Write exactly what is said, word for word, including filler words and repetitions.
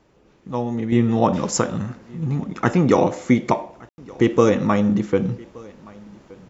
no maybe more on your side ah I think I think your free talk paper and mine different